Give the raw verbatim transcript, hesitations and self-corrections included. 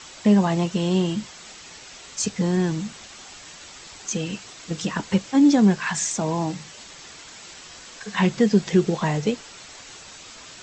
내가 만약에 지금 이제 여기 앞에 편의점을 갔어. 그 갈 때도 들고 가야 돼?